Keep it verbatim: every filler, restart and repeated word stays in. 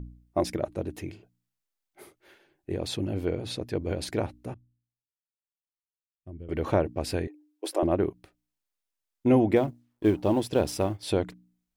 Han skrattade till. Är jag så nervös att jag börjar skratta? Han behövde skärpa sig och stannade upp. Noga, utan att stressa, sökte